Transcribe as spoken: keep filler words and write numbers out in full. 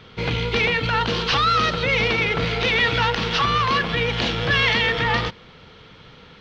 Hear my heartbeat, hear my heartbeat, baby.